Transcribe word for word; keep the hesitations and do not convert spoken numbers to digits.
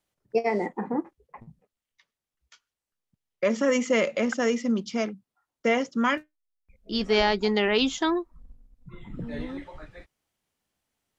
Diana, ajá. Esa dice, esa dice Michelle. Test mark. Idea generation.